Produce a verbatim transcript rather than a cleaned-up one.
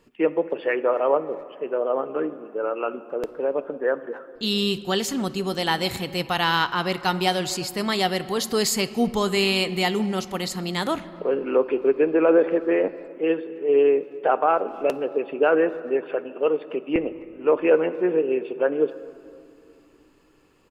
Tiempo pues se ha ido agravando, se ha ido agravando y la lista de espera es bastante amplia. ¿Y cuál es el motivo de la D G T para haber cambiado el sistema y haber puesto ese cupo de, de alumnos por examinador? Pues lo que pretende la D G T es eh, tapar las necesidades de examinadores que tiene. Lógicamente se, se han ido